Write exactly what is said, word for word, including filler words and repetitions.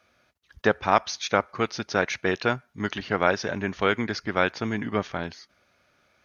Der Papst starb kurze Zeit später, möglicherweise an den Folgen des gewaltsamen Überfalls.